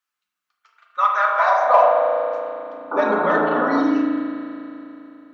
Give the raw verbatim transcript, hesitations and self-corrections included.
Not that fast, no. Then the Mercury